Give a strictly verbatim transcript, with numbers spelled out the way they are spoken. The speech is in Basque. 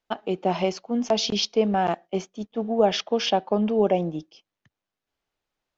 eta hezkuntza sistema ez ditugu asko sakondu oraindik.